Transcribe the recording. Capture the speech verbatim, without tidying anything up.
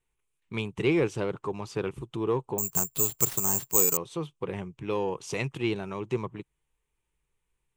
Me intriga el saber cómo será el futuro con tantos personajes poderosos. Por ejemplo, Sentry en la nueva última película.